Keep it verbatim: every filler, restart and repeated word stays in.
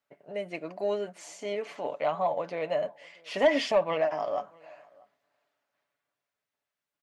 那几个姑子欺负，然后我就有点实在是受不了了。